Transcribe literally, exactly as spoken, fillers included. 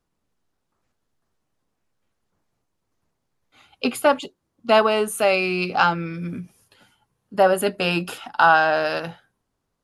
Except there was a, um there was a big, uh